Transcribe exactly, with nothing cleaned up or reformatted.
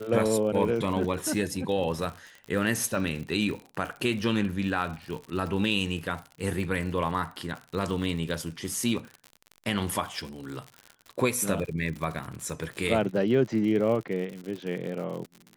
trasportano qualsiasi cosa, e onestamente io parcheggio nel villaggio la domenica e riprendo la macchina la domenica successiva e non faccio nulla. Questa no. per me è vacanza, perché guarda, io ti dirò che invece ero